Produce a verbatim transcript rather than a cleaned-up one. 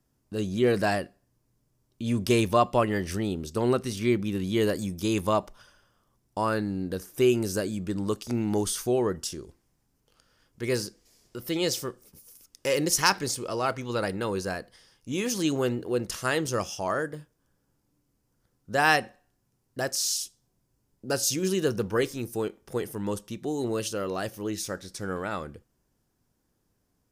the year that you gave up on your dreams. Don't let this year be the year that you gave up on the things that you've been looking most forward to. Because the thing is, for and this happens to a lot of people that I know, is that usually when when times are hard, that that's that's usually the, the breaking point point for most people, in which their life really starts to turn around.